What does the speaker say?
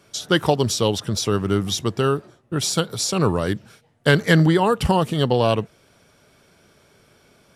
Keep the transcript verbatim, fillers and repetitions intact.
they call themselves conservatives, but they're they're center right, and and we are talking about a lot of